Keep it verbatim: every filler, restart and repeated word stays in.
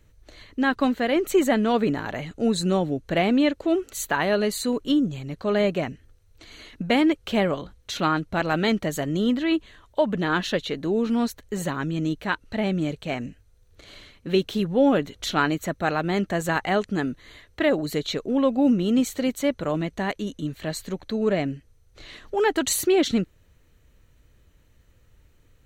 Na konferenciji za novinare uz novu premijerku stajale su i njene kolege. Ben Carroll, član parlamenta za Niedrie, obnašat će dužnost zamjenika premijerke. Vicky Ward, članica parlamenta za Eltham, preuzet će ulogu ministrice prometa i infrastrukture. Unatoč smiješnim